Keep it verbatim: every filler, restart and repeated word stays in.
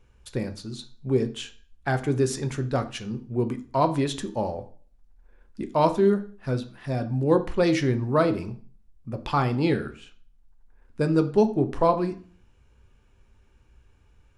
stances, which, after this introduction, will be obvious to all, the author has had more pleasure in writing The Pioneers, then the book will probably